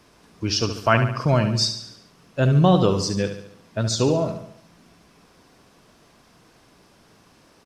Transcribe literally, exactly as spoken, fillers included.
We shall find coins and models in it, and so on.